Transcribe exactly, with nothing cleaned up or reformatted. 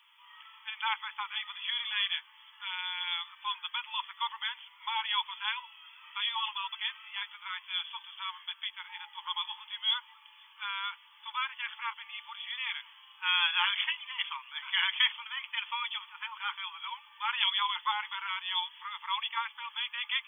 En naast mij staat een van de juryleden uh, van de Battle of the Coverbands, Mario van Zijl. Bij u allemaal bekend. Jij draait uh, 's ochtends samen met Pieter in het programma Ochtendhumeur. Uh, vanwaar dat jij gevraagd bent hier voor te jureren? Uh, daar heb ik geen idee van. Ik uh, kreeg van de week een telefoontje of ik dat heel graag wilde doen. Mario, jouw ervaring bij Radio Veronica speelt mee, denk ik.